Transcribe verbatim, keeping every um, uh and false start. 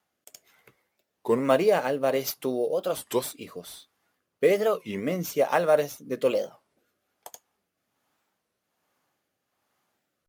Con María Álvarez tuvo otros dos hijos, Pedro y Mencía Álvarez de Toledo.